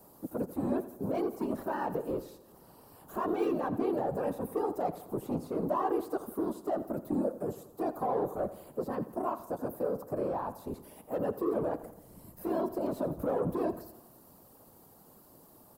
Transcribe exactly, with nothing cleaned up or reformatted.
de temperatuur min tien graden is. Ga mee naar binnen, er is een viltexpositie en daar is de gevoelstemperatuur een stuk hoger. Er zijn prachtige viltcreaties. En natuurlijk, vilt is een product